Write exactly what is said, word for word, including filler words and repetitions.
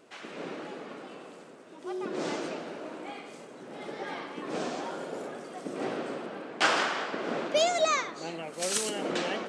Vâng rồi, có đúng không?